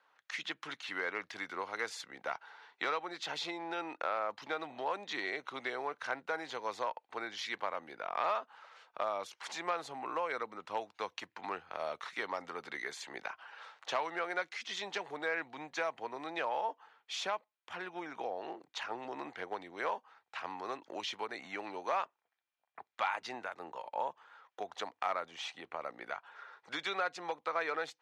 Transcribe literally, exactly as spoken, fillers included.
퀴즈 풀 기회를 드리도록 하겠습니다. 여러분이 자신 있는 아, 분야는 뭔지 그 내용을 간단히 적어서 보내주시기 바랍니다. 아, 푸짐한 선물로 여러분들 더욱더 기쁨을 아, 크게 만들어드리겠습니다. 좌우명이나 퀴즈 신청 보낼 문자 번호는요. 샵 팔구일공, 장문은 백 원이고요. 단문은 오십 원의 이용료가 빠진다는 거 꼭 좀 알아주시기 바랍니다. 늦은 아침 먹다가 여는